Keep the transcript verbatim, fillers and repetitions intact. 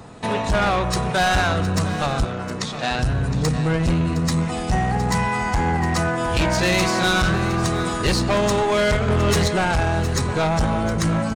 We talk about what March time would bring. He'd say, son, this whole world is like a garden.